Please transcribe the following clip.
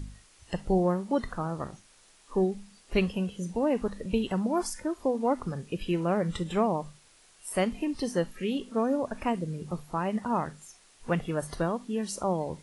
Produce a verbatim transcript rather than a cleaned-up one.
a poor woodcarver, who, thinking his boy would be a more skilful workman if he learned to draw, sent him to the Free Royal Academy of Fine Arts when he was twelve years old.